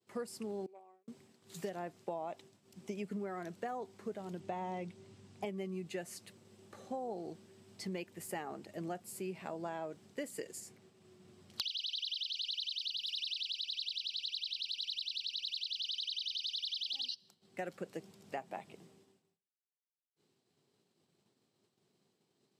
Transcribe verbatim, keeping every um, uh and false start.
personal alarm that I've bought that you can wear on a belt, put on a bag, and then you just pull to make the sound. And let's see how loud this is. And got to put the, that back in.